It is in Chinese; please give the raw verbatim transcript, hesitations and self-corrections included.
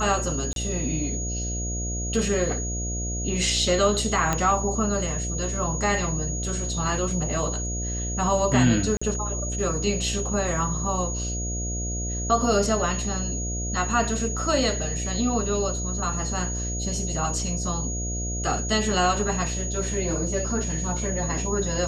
要怎么去与就是与谁都去打个招呼混个脸熟的这种概念我们就是从来都是没有的，然后我感觉就是这方面都是有一定吃亏、嗯、然后包括有一些完全哪怕就是课业本身，因为我觉得我从小还算学习比较轻松的，但是来到这边还是就是有一些课程上甚至还是会觉得